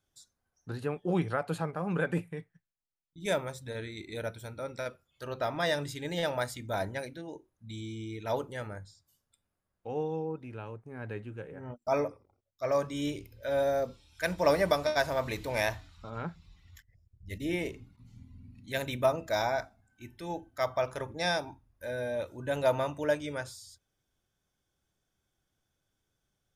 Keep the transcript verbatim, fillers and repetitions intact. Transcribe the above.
Dari jam, wih, ratusan tahun berarti. Iya Mas, dari ya, ratusan tahun. Tap- Terutama yang di sini nih yang masih banyak itu di lautnya Mas. Oh, di lautnya ada juga ya. Hmm. Kalau kalau di eh, kan pulaunya Bangka sama Belitung ya. Hah? Jadi yang di Bangka itu kapal keruknya eh, udah nggak mampu lagi Mas.